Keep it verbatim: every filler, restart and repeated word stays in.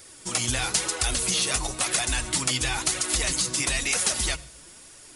Tulila, amfisha kupaka na tulila, kia chitirale, sapia.